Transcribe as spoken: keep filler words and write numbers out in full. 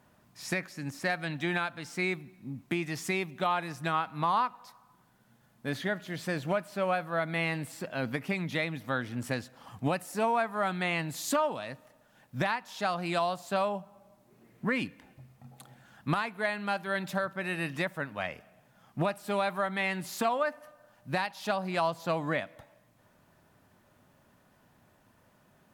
Six and seven, do not be deceived, God is not mocked. The scripture says, whatsoever a man, uh, the King James Version says, whatsoever a man soweth, that shall he also reap. My grandmother interpreted it a different way. Whatsoever a man soweth, that shall he also rip.